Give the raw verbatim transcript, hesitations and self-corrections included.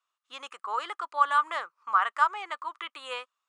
இன்னைக்கு கோயிலுக்கு போலாம்னு மறக்காம என்ன கூப்பிட்டுட்டியே.